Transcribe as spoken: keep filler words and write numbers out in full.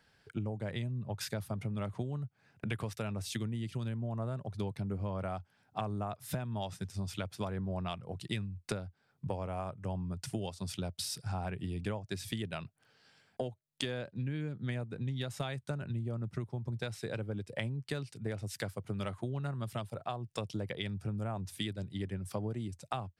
logga in och skaffa en prenumeration. Det kostar endast tjugonio kronor i månaden och då kan du höra alla fem avsnitt som släpps varje månad och inte bara de två som släpps här i gratisfeeden. Och nu med nya sajten nyhjörneproduktion punkt se är det väldigt enkelt. Dels att skaffa prenumerationen men framför allt att lägga in prenumerantfeeden i din favoritapp.